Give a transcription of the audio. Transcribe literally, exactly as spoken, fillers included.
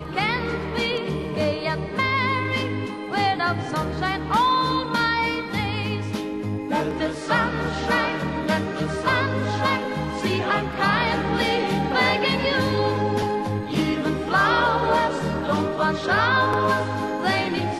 Can't be gay and merry without sunshine all my days. Let the sunshine, let the sunshine, see I'm kindly begging you. Even flowers don't want showers, they need